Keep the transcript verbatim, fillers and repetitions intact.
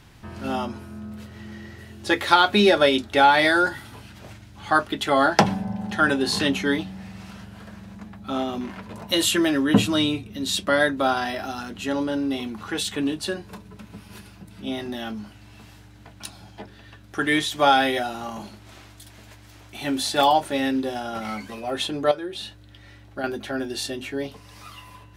Um, it's a copy of a Dyer harp guitar, turn of the century. Um, instrument originally inspired by a gentleman named Chris Knudsen, and um, produced by uh, himself and uh, the Larson brothers around the turn of the century.